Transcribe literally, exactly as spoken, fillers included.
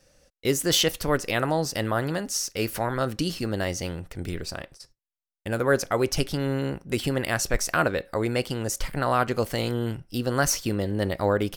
Is the shift towards animals and monuments a form of dehumanizing computer science? In other words, are we taking the human aspects out of it? Are we making this technological thing even less human than it already